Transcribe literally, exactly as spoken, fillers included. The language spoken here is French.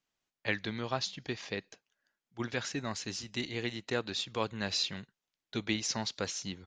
Elle demeura stupéfaite, bouleversée dans ses idées héréditaires de subordination, d'obéissance passive.